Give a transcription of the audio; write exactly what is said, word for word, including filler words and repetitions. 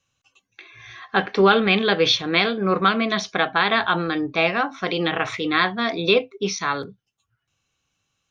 Actualment la beixamel normalment es prepara amb mantega, farina refinada, llet i sal.